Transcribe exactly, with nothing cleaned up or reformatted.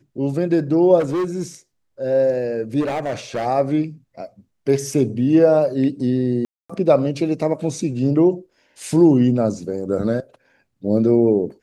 O vendedor, às vezes, eh, virava a chave, a- percebia e, e rapidamente ele estava conseguindo fluir nas vendas, né? Quando